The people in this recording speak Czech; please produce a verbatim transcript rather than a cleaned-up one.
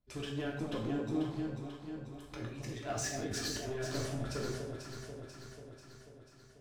tvořit nějakou tabulku, tak víte, že asi existuje nějaká funkce.